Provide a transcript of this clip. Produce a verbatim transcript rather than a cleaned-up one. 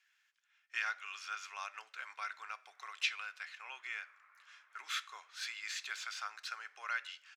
Jak lze zvládnout embargo na pokročilé technologie? Rusko si jistě se sankcemi poradí,